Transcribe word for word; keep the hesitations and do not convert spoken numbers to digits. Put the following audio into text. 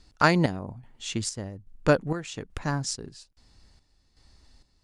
"I know," she said, "but worship passes."